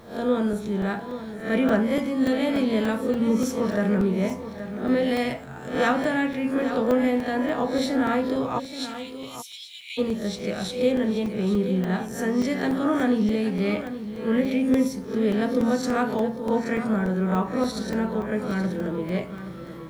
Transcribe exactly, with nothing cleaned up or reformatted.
ಅನ್ನಿಸ್ಲಿಲ್ಲ. ಬರೀ ಒಂದೇ ದಿನದಲ್ಲೇ ಇಲ್ಲೆಲ್ಲ ಫುಲ್ ಮುಗಿಸ್ಕೊಡ್ತಾರೆ ನಮಗೆ. ಆಮೇಲೆ ಯಾವ ಥರ ಟ್ರೀಟ್ಮೆಂಟ್ ತೊಗೊಂಡೆ ಅಂತ ಅಂದರೆ ಆಪ್ರೇಷನ್ ಆಯಿತು ಏನಿತ್ತು ಅಷ್ಟೇ ಅಷ್ಟೇ ನನಗೇನು ಪೇಯ್ನ್ ಇರಲಿಲ್ಲ. ಸಂಜೆ ತನಕನೂ ನಾನು ಇಲ್ಲೇ ಇದ್ದೆ. ಒಳ್ಳೆ ಟ್ರೀಟ್ಮೆಂಟ್ ಸಿಕ್ತು. ಎಲ್ಲ ತುಂಬ ಚೆನ್ನಾಗಿ ಕೋಪ್ ಕೋಪ್ರೇಟ್ ಮಾಡಿದ್ರು. ಡಾಕ್ಟ್ರು ಅಷ್ಟು ಚೆನ್ನಾಗಿ ಕೋಪ್ರೇಟ್ ಮಾಡಿದ್ರು ನಮಗೆ.